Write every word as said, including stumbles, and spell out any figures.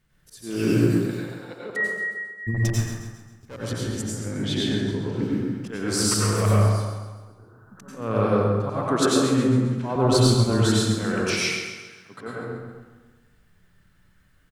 Uh, hypocrisy, fathers and mothers in marriage. Okay?